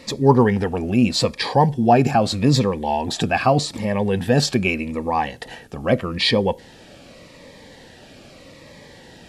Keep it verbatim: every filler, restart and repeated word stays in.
ordering the release of Trump White House visitor logs to the House panel investigating the riot. The records show a